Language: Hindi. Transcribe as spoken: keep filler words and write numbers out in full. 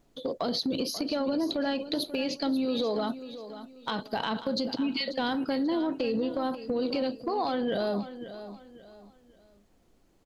तो इसमें इससे क्या होगा ना, थोड़ा एक तो स्पेस कम यूज होगा आपका। आपको जितनी देर काम करना है वो टेबल को आप खोल के रखो और